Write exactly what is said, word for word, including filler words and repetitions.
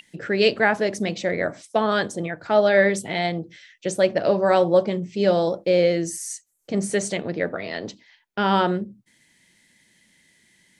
create graphics, make sure your fonts and your colors and just like the overall look and feel is consistent with your brand. Um,